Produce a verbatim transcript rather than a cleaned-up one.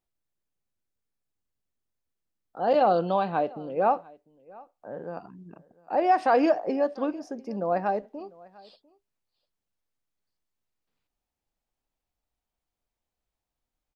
Ah ja, Neuheiten, ja. Also, ah ja, schau, hier, hier drüben sind die Neuheiten.